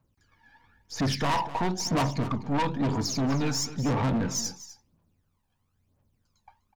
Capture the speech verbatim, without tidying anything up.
Sie starb kurz nach der Geburt ihres Sohnes Johannes.